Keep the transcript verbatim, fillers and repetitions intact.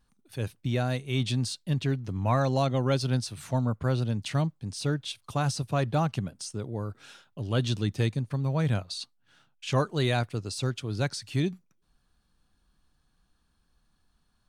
F B I agents entered the Mar-a-Lago residence of former President Trump in search of classified documents that were allegedly taken from the White House. Shortly after the search was executed,